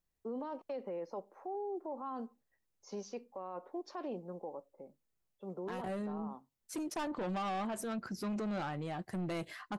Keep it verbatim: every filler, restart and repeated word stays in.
음악에 대해서 풍부한 지식과 통찰이 있는 것 같아. 좀 아유, 놀랍다. 칭찬 고마워. 하지만 그 정도는 아니야. 근데, 아,